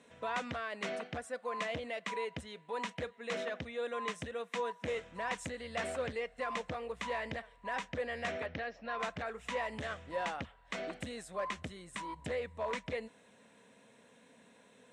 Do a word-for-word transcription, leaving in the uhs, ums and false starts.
Bamani tipase kona ina kreti Bondi tepulesha kuyolo ni zero four three Nachili la so lete ya mukango fiana Nafpena naka dance na wakalu fiana Yeah, it is what it is Day pa weekend